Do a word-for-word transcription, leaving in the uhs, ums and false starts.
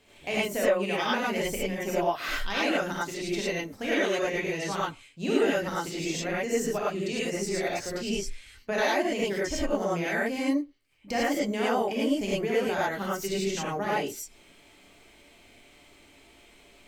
And so, you know, I'm not going to sit here and say, well, I know the Constitution, and clearly what they're doing is wrong. You know the Constitution, right? This is what you do. This is your expertise. But I would think your typical American doesn't know anything really about our constitutional rights.